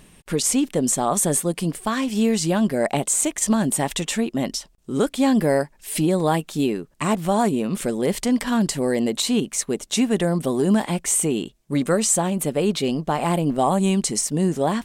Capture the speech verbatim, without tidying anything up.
perceived themselves as looking five years younger at six months after treatment. Look younger, feel like you. Add volume for lift and contour in the cheeks with Juvederm Voluma X C. Reverse signs of aging by adding volume to smooth laugh